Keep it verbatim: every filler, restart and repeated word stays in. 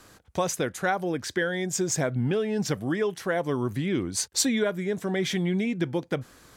Plus, their travel experiences have millions of real traveler reviews, so you have the information you need to book the